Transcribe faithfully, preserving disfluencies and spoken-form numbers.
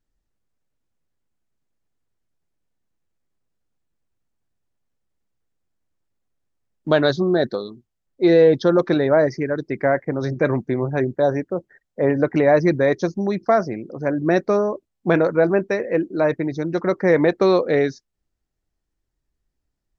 Bueno, es un método. Y de hecho lo que le iba a decir ahorita que nos interrumpimos ahí un pedacito, es lo que le iba a decir. De hecho es muy fácil. O sea, el método, bueno, realmente el- la definición yo creo que de método es